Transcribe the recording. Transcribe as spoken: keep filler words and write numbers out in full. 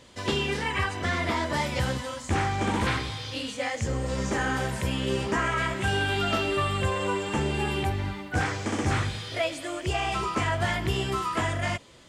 I regals meravellosos, i Jesús els hi va dir: Reis d'Orient que veniu carregats.